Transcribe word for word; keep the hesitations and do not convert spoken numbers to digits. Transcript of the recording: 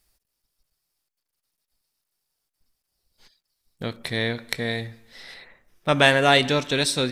Ok, ok. Va bene, dai, Giorgio, adesso